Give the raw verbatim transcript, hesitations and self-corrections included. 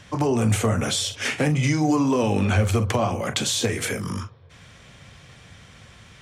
Infernus, and you alone have the power to save him.